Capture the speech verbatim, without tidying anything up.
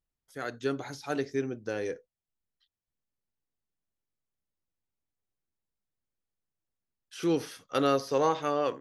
في على الجيم بحس حالي كثير متضايق. شوف أنا الصراحة